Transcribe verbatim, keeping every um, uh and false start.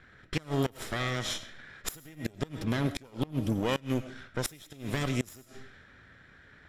que ela faz, sabendo de antemão que ao longo do ano vocês têm várias